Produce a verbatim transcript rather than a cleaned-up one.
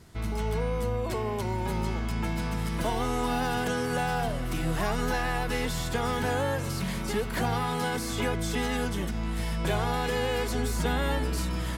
Oh, what a love you have lavished on us, to call us your children, daughters and sons.